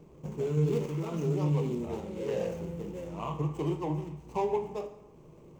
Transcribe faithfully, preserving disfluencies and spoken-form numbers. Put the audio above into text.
그, 그게 중요한 겁니다. 예. 아, 그렇죠. 그러니까 우리 처음부터